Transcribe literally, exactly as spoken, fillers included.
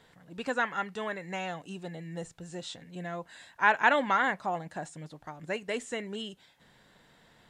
because I'm I'm doing it now, even in this position. You know, I, I don't mind calling customers with problems. They they send me